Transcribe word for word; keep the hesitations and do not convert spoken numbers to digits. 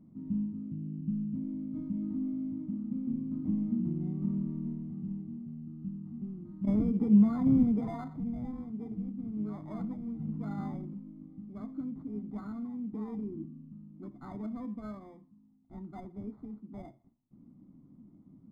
Hey, good morning, good afternoon, good evening, wherever you reside. Welcome to Down and Dirty with Idaho Bo and Vivacious Vic.